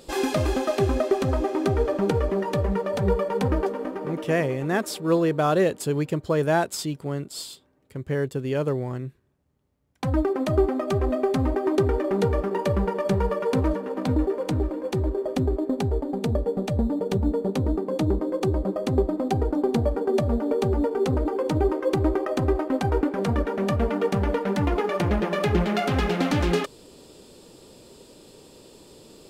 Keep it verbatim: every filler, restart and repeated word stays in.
Okay, and that's really about it. So we can play that sequence compared to the other one.